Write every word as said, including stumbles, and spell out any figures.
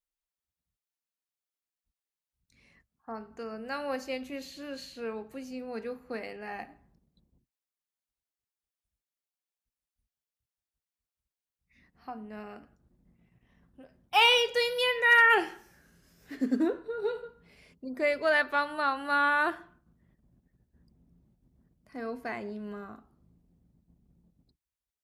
好的，那我先去试试，我不行我就回来。好呢。哎，对面呢？你可以过来帮忙吗？他有反应吗？